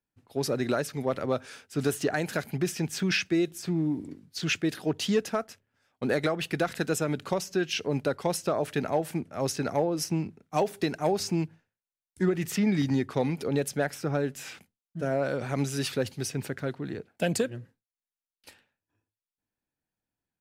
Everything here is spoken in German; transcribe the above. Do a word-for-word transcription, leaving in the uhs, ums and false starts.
großartige Leistung gebracht, aber so, dass die Eintracht ein bisschen zu spät, zu, zu spät rotiert hat. Und er, glaube ich, gedacht hat, dass er mit Kostic und Da Costa auf den Außen, aus den Außen, auf den Außen über die Ziellinie kommt. Und jetzt merkst du halt, da haben sie sich vielleicht ein bisschen verkalkuliert. Dein Tipp?